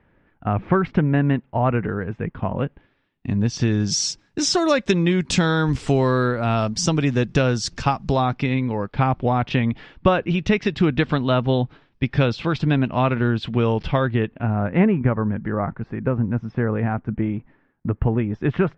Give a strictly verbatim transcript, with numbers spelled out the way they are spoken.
uh, First Amendment auditor, as they call it. And this is this is sort of like the new term for uh, somebody that does cop blocking or cop watching, but he takes it to a different level because First Amendment auditors will target uh, any government bureaucracy. It doesn't necessarily have to be the police. It's just